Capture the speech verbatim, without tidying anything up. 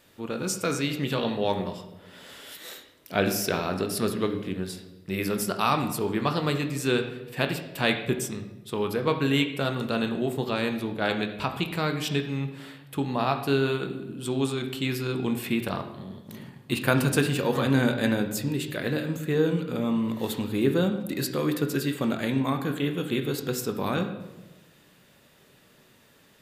wo das ist, da sehe ich mich auch am Morgen noch. Alles, ja, ansonsten was übergeblieben ist. Nee, sonst ein Abend so. Wir machen immer hier diese Fertigteigpizzen. So selber belegt dann und dann in den Ofen rein, so geil mit Paprika geschnitten, Tomate, Soße, Käse und Feta. Ich kann tatsächlich auch eine, eine ziemlich geile empfehlen, ähm, aus dem Rewe. Die ist, glaube ich, tatsächlich von der Eigenmarke Rewe. Rewe ist beste Wahl.